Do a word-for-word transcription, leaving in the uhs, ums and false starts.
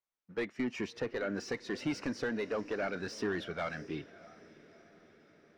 big futures ticket on the Sixers. He's concerned they don't get out of this series without Embiid.